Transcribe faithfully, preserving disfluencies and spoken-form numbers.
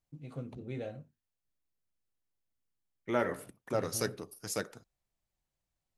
y con tu vida, ¿no? Claro, claro, Ajá. exacto, exacto.